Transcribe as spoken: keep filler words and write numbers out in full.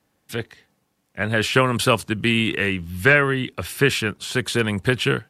and has shown himself to be a very efficient six-inning pitcher.